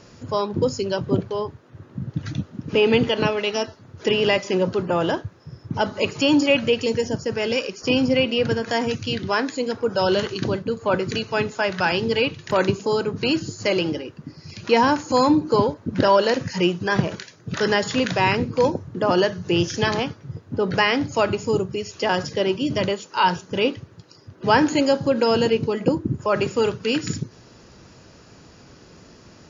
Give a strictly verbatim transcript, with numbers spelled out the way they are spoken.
Firm को Singapore को payment करना पड़ेगा थ्री लाख सिंगापुर डॉलर। अब एक्सचेंज रेट देख लेते हैं। सबसे पहले एक्सचेंज रेट ये बताता है कि one Singapore dollar equal to forty three point five buying rate, forty four rupees selling rate. यहाँ फर्म को डॉलर खरीदना है तो नेचुरली बैंक को डॉलर बेचना है, तो bank forty four rupees charge करेगी, that is ask rate. One Singapore dollar equal to forty four rupees